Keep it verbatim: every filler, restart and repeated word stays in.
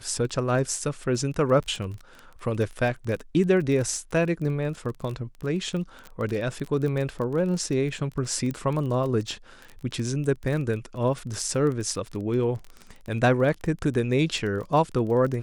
such a life suffers interruption from the fact that either the aesthetic demand for contemplation or the ethical demand for renunciation proceed from a knowledge which is independent of the service of the will and directed to the nature of the world in